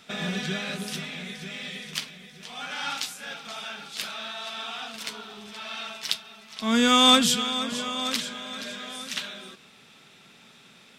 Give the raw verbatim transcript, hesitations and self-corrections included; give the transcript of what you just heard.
آیا